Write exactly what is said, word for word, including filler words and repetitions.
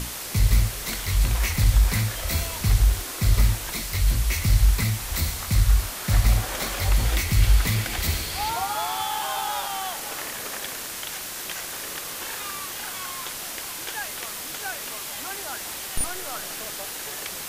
何がある？